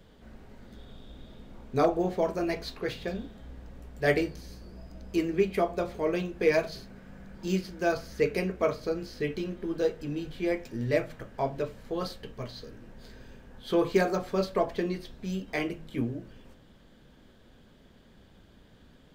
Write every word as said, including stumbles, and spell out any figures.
Now go for the next question, that is, in which of the following pairs is the second person sitting to the immediate left of the first person? So here the first option is P and Q.